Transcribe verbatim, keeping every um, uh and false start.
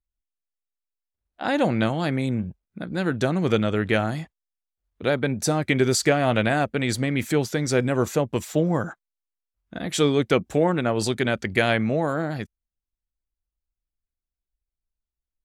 I don't know, I mean, I've never done it with another guy. But I've been talking to this guy on an app and he's made me feel things I'd never felt before. I actually looked up porn and I was looking at the guy more. I